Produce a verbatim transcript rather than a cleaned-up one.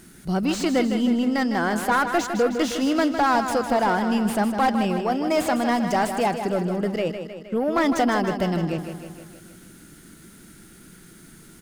ಭವಿಷ್ಯದಲ್ಲಿ ನಿನ್ನನ್ನ ಸಾಕಷ್ಟು ದೊಡ್ಡ ಶ್ರೀಮಂತ ಆಗ್ಸೋ ತರ ನಿನ್ ಸಂಪಾದನೆ ಒಂದೇ ಸಮನಾಗಿ ಜಾಸ್ತಿ ಆಗ್ತಿರೋದು ನೋಡಿದ್ರೆ ರೋಮಾಂಚನ ಆಗುತ್ತೆ ನಮ್ಗೆ.